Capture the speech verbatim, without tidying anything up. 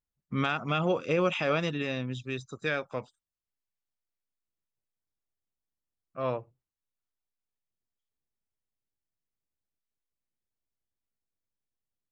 ما ما هو ايه هو الحيوان اللي مش بيستطيع القفز؟ اه.